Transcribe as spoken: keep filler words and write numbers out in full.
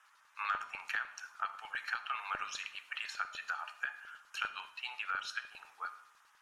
Martin Kent ha pubblicato numerosi libri e saggi d'arte tradotti in diverse lingue.